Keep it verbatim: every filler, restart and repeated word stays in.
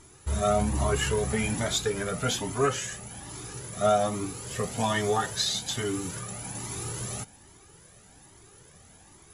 Um, I shall be investing in a bristle brush um, for applying wax to